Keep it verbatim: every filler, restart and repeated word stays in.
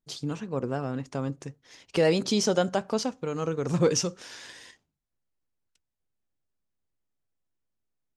Sí, no recordaba, honestamente. Es que Da Vinci hizo tantas cosas, pero no recordaba eso.